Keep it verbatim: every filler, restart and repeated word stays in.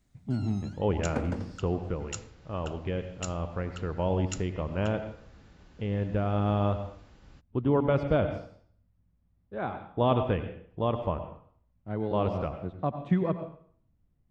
Mm-hmm. Oh yeah, he's so Philly. Uh, we'll get uh, Frank Cervalli's take on that, and uh, we'll do our best bets. Yeah, a lot of things, a lot of fun, I will. A lot of uh, stuff. Up to up.